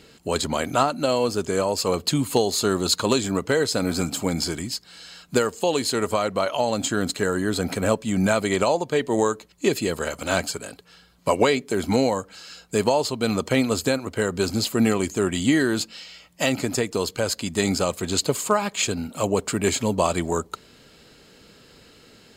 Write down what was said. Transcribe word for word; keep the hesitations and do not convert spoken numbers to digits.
What you might not know is that they also have two full-service collision repair centers in the Twin Cities. They're fully certified by all insurance carriers and can help you navigate all the paperwork if you ever have an accident. But wait, there's more. They've also been in the paintless dent repair business for nearly thirty years and can take those pesky dings out for just a fraction of what traditional bodywork